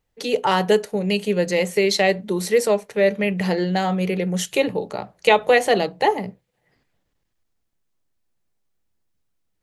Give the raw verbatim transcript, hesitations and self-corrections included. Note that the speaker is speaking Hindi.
की आदत होने की वजह से शायद दूसरे सॉफ्टवेयर में ढलना मेरे लिए मुश्किल होगा। क्या आपको ऐसा लगता है?